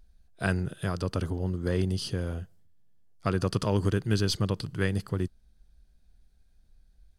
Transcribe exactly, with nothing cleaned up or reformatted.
En ja, dat er gewoon weinig... Uh, allee, dat het algoritmes is, maar dat het weinig kwaliteit